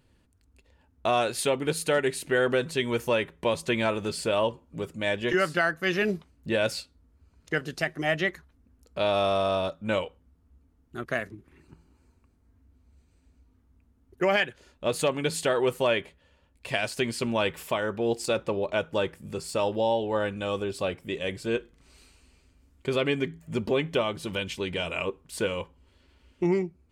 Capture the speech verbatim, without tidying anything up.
Uh, so I'm going to start experimenting with, like, busting out of the cell with magic. Do you have dark vision? Yes. Do you have detect magic? Uh, no. Okay. Go ahead. Uh, so I'm going to start with, like, casting some, like, firebolts at, the at like, the cell wall where I know there's, like, the exit. Because, I mean, the, the blink dogs eventually got out, so... Mm-hmm.